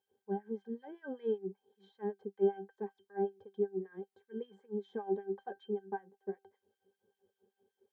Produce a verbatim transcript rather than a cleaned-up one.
"Where is Leoline?" he shouted the exasperated young knight, releasing his shoulder and clutching him by the throat.